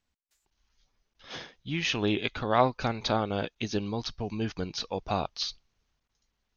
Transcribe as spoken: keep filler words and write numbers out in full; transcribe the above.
Usually a chorale cantata is in multiple movements or parts.